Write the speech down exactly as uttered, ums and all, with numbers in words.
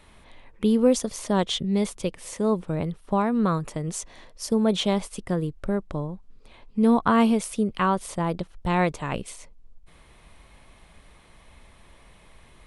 Rivers of such mystic silver and far mountains so majestically purple, no eye has seen outside of paradise.